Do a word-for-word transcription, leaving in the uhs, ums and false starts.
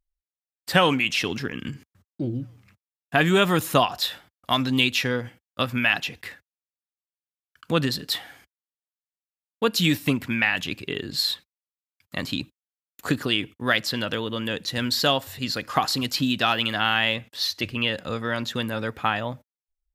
Tell me, children, Ooh. have you ever thought on the nature of magic? What is it? What do you think magic is? And he quickly writes another little note to himself. He's like crossing a T, dotting an I, sticking it over onto another pile.